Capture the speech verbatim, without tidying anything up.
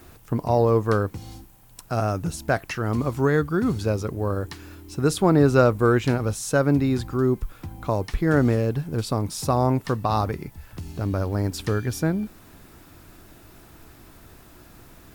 from all over uh, the spectrum of rare grooves, as it were. So this one is a version of a seventies group called Pyramid, their song Song for Bobby, done by Lance Ferguson.